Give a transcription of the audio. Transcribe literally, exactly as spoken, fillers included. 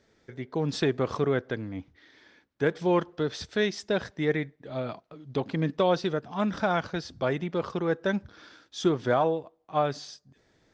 die konsep begroting nie. Dit word bevestig deur die uh, dokumentasie wat aangeheg is by die begroting, sowel as